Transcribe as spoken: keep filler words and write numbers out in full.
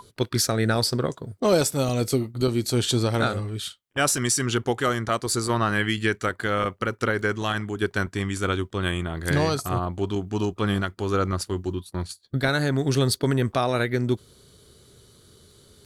podpísali na osem rokov. No jasné, ale to, kto ví, co ešte zahrajú, víš. Ja si myslím, že pokiaľ im táto sezóna nevyjde, tak pred trade deadline bude ten tým vyzerať úplne inak, hej. No, a budú, budú úplne inak pozerať na svoju budúcnosť. K Anaheimu už len spomeniem Paula Regendu,